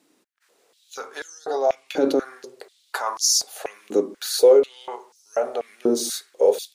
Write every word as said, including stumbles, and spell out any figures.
The irregular pattern comes from the pseudo-randomness of